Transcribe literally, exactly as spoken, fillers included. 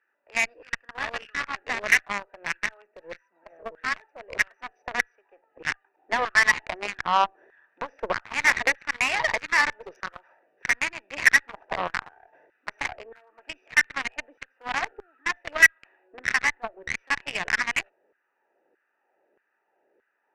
يعني لكن واحد اه كان عاوز الرسم وخلاص ولا ايه؟ ما بتشتغلش كده. لا لا والله لا كمان اه بصوا بقى هنا حاجات فنيه ادينا عارف بتصرف فنانة دي حاجات محترمه بس انه مفيش حد ما بيحبش الصورات وفي نفس الوقت من حاجات موجوده. اشرحي يلا انا هلف